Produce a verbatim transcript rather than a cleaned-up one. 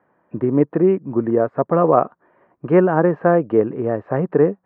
ᱰᱤᱢᱤᱛᱨᱤ ᱜᱩᱞᱤᱭᱟ ᱥᱟᱯᱲᱟᱣᱟᱜ ᱜᱮᱞ ᱟᱨᱮ ᱥᱟᱭ ᱜᱮᱞ ᱮᱭᱟᱭ ᱥᱟᱹᱦᱤᱛ ᱨᱮ